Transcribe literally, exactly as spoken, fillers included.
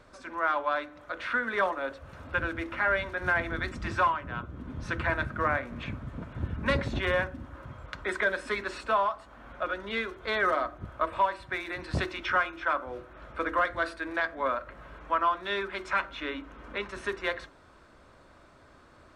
Western Railway are truly honoured that it'll be carrying the name of its designer, Sir Kenneth Grange. Next year is going to see the start of a new era of high-speed intercity train travel for the Great Western Network, when our new Hitachi Intercity Express